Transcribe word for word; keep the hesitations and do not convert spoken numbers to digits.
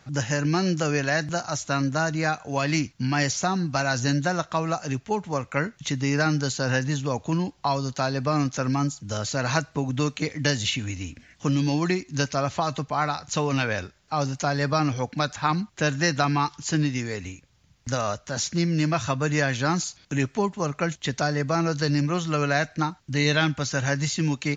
د هرمند د ولایت د استانداریا والی مایسام برازنده له قوله ریپورت ورکړ چې د ایران د سرحدي ځواکونو او د طالبانو ترمنځ د سرحد په اوږدو کې ډز شوي دي. خو نوموړي د تلفاتو په اړه څه ونه ویل او د طالبانو حکومت هم تر دې دمه څه نه دي ویلي. د تسنیم نیمه خبري اژانس ریپورت ورکړ چې طالبانو د نیمروز ولایت نه د ایران په سرحدي سیمو کې